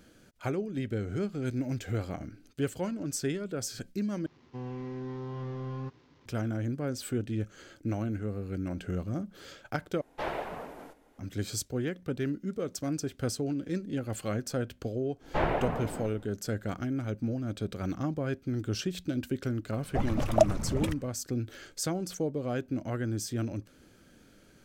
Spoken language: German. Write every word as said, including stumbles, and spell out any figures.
Hallo liebe Hörerinnen und Hörer, wir freuen uns sehr, dass immer mehr... Kleiner Hinweis für die neuen Hörerinnen und Hörer. Akte amtliches Projekt, bei dem über zwanzig Personen in ihrer Freizeit pro Doppelfolge circa eineinhalb Monate dran arbeiten, Geschichten entwickeln, Grafiken und Animationen basteln, Sounds vorbereiten, organisieren und